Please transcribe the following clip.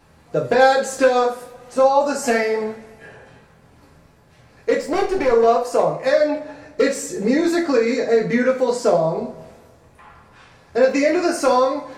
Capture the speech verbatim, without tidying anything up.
The bad stuff, it's all the same. It's meant to be a love song, and it's musically a beautiful song. And at the end of the song,